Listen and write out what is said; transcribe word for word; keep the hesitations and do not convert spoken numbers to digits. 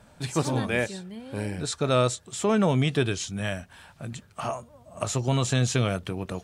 できますもんね。ですよね。ですからそういうのを見てですね、ああそこの先生がやってることは